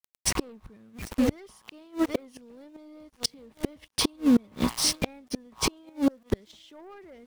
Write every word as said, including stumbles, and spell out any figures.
escape rooms. This game is limited to fifteen minutes, and the team with the shortest